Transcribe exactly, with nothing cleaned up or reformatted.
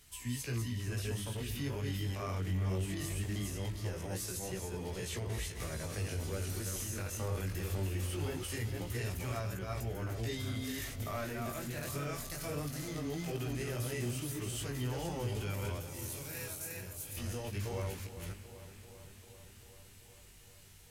Suisse, la civilisation s'amplifie, relayée par l'Union suisse, des paysans qui avancent ses revendications dans la campagne genevoise. Les Sassins veulent défendre une souveraineté alimentaire durable pour le pays. À l'heure de vingt-quatre heures, quatre-vingt-dix millions pour donner un second souffle aux soignants, une heure suffisant des